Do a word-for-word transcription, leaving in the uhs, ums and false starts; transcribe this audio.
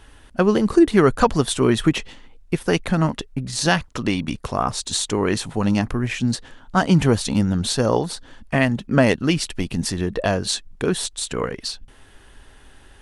I will include here a couple of stories which, if they cannot exactly be classed as stories of warning apparitions, are interesting in themselves, and may at least be considered as ghost stories.